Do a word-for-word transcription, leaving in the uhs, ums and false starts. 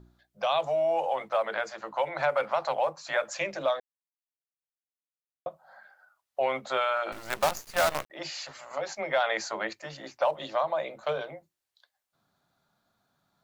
Da wo, und damit herzlich willkommen, Herbert Watteroth jahrzehntelang und äh, Sebastian und ich wissen gar nicht so richtig. Ich glaube, ich war mal in Köln.